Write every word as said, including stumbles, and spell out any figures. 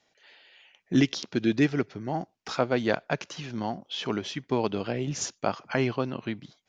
L'équipe de développement travailla activement sur le support de Rails par Iron Ruby.